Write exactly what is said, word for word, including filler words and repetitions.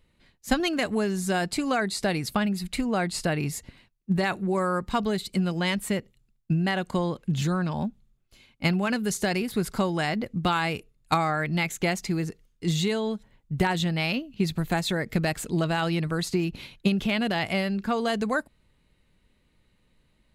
Something that was uh, two large studies, findings of two large studies that were published in the Lancet Medical Journal. And one of the studies was co-led by our next guest, who is Gilles Dagenais. He's a professor at Quebec's Laval University in Canada and co-led the work.